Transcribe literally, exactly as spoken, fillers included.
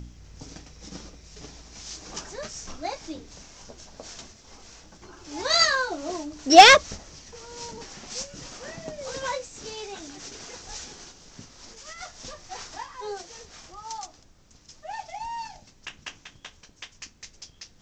It's so slippy. Whoa! Yep. What am I skating?